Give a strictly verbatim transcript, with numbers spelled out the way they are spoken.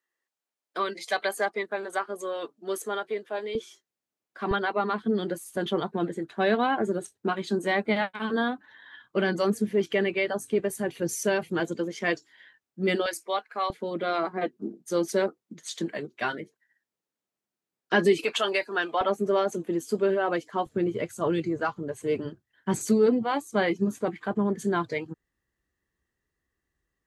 Und ich glaube, das ist auf jeden Fall eine Sache, so muss man auf jeden Fall nicht, kann man aber machen und das ist dann schon auch mal ein bisschen teurer, also das mache ich schon sehr gerne. Und ansonsten, für ich gerne Geld ausgebe, ist halt für Surfen, also dass ich halt mir ein neues Board kaufe oder halt so Surfen, das stimmt eigentlich gar nicht. Also ich gebe schon Geld für mein Board aus und sowas und für das Zubehör, aber ich kaufe mir nicht extra unnötige Sachen, deswegen. Hast du irgendwas? Weil ich muss, glaube ich, gerade noch ein bisschen nachdenken.